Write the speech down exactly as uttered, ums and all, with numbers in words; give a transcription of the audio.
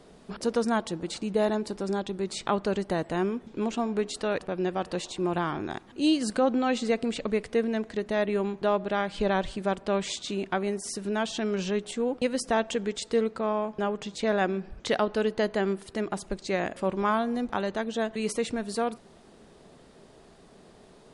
Co to znaczy być liderem, co to znaczy być autorytetem? Muszą być to pewne wartości moralne i zgodność z jakimś obiektywnym kryterium dobra, hierarchii wartości, a więc w naszym życiu nie wystarczy być tylko nauczycielem czy autorytetem w tym aspekcie formalnym, ale także jesteśmy wzorem.